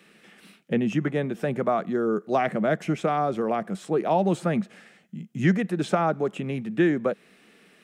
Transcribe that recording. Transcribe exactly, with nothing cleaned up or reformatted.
And as you begin to think about your lack of exercise or lack of sleep, all those things, you get to decide what you need to do. But